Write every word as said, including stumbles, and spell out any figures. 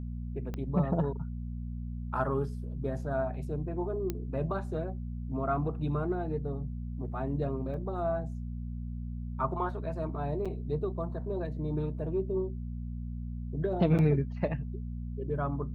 tiba-tiba aku harus biasa S M P aku kan bebas ya, mau rambut gimana gitu, mau panjang bebas. Aku masuk S M A ini dia tuh konsepnya kayak semi militer gitu, udah semi militer jadi rambut